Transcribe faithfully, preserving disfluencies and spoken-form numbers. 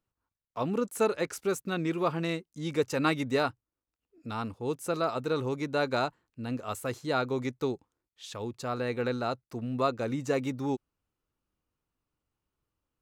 ಅಮೃತ್ಸರ್ ಎಕ್ಸ್ಪ್ರೆಸ್ನ ನಿರ್ವಹಣೆ ಈಗ ಚೆನ್ನಾಗಿದ್ಯಾ? ನಾನ್ ಹೋದ್ಸಲ ಅದ್ರಲ್ಲ್ ಹೋಗಿದ್ದಾಗ ನಂಗ್ ಅಸಹ್ಯ ಆಗೋಗಿತ್ತು, ಶೌಚಾಲಯಗಳೆಲ್ಲ ತುಂಬಾ ಗಲೀಜಾಗಿದ್ವು.